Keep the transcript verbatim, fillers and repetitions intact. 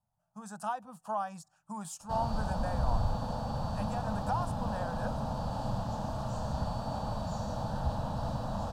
who is a type of Christ who is stronger than they are. And yet in the gospel narrative,